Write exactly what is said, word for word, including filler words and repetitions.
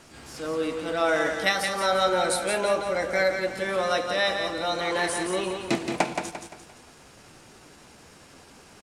So we put our castle nut on our spindle, put our carpet through like that, hold it on there nice and neat.